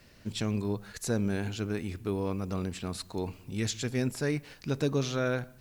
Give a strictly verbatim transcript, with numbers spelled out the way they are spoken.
ciągu chcemy, żeby ich było na Dolnym Śląsku jeszcze więcej, dlatego że